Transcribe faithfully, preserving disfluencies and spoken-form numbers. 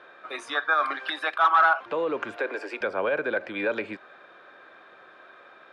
siete dos mil quince cámara. Todo lo que usted necesita saber de la actividad legislativa.